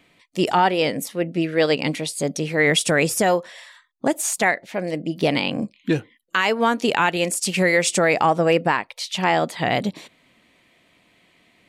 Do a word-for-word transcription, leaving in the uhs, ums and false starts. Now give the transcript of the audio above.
the audience would be really interested to hear your story. So let's start from the beginning. Yeah. I want the audience to hear your story all the way back to childhood.